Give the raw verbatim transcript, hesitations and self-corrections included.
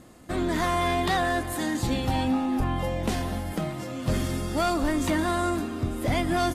害了自己，我幻想再靠